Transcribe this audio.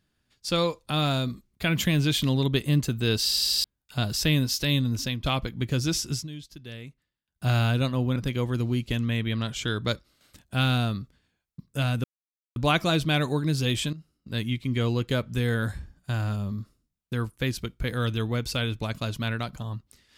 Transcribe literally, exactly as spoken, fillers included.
So, um, kind of transition a little bit into this, uh, saying it's staying in the same topic, because this is news today. Uh, I don't know when, I think over the weekend, maybe, I'm not sure, but, um, uh, the, the Black Lives Matter organization that you can go look up their, um, their Facebook page, or their website is black lives matter dot com.